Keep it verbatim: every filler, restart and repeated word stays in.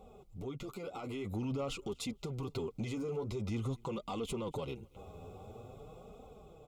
বৈঠকের আগে গুরুদাস ও চিত্তব্রত নিজেদের মধ্যে দীর্ঘক্ষণ আলোচনা করেন।